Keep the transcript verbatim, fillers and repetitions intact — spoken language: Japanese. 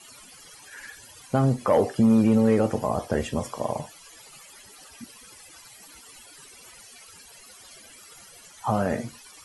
なんかお気に入りの映画とかあったりしますか？はい。